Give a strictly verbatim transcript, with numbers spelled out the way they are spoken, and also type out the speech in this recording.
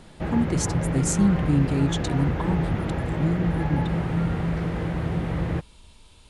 From a distance, they seemed to be engaged in an argument of real magnitude.